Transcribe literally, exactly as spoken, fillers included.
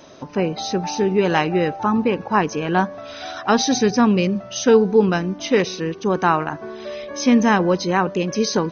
费是不是越来越方便快捷了？而事实证明，税务部门确实做到了。现在我只要点击手